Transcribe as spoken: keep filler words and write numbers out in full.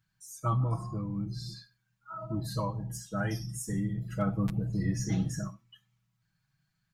Some of those who saw its light say it travelled with a hissing sound.